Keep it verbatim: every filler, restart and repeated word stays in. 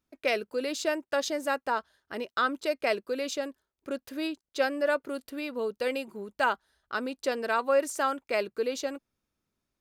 calculation तशें जाता आनी आमचें कॅल्कुलेशन पृथ्वी चंद्र पृथ्वी भोंवतणी घुंवता आमी चंद्रा वयर सावन कॅल्कुलेशन